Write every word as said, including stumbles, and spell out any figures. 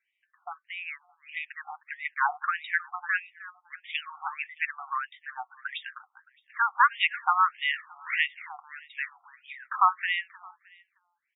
Confident